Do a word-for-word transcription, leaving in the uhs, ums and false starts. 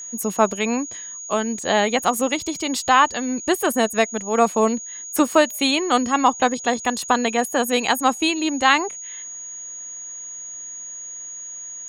zu verbringen und äh, jetzt auch so richtig den Start im Business-Netzwerk mit Vodafone zu vollziehen und haben auch, glaube ich, gleich ganz spannende Gäste. Deswegen erstmal vielen lieben Dank.